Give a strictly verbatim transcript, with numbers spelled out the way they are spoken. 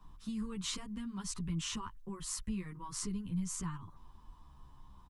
He who had shed them must have been shot or speared while sitting in his saddle.